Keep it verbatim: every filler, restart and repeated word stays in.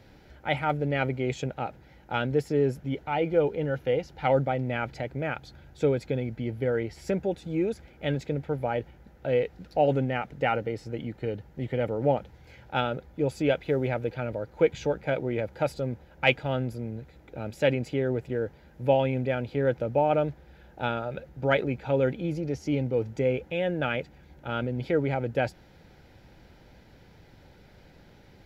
I have the navigation up. Um, this is the I G O interface powered by Navteq Maps. So it's going to be very simple to use, and it's going to provide uh, all the N A P databases that you could, you could ever want. Um, you'll see up here we have the kind of our quick shortcut where you have custom icons and um, settings here with your volume down here at the bottom. Um, brightly colored, easy to see in both day and night. Um, and here we have a desk